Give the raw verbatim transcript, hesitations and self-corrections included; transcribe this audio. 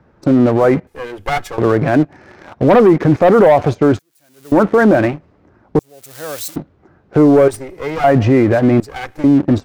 in the right as Batchelder again. One of the Confederate officers who attended, there weren't very many, was Walter Harrison, who was the A I G, that means Acting